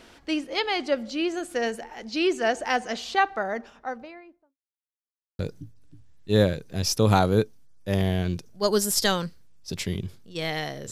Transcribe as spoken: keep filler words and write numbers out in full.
These images of Jesus's, Jesus as a shepherd are very... Uh, yeah, I still have it. And what was the stone? Citrine. Yes.